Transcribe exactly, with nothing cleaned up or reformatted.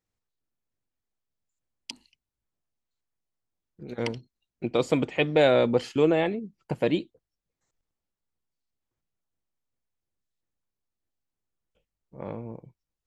آه. انت اصلا بتحب برشلونة يعني كفريق؟ اه.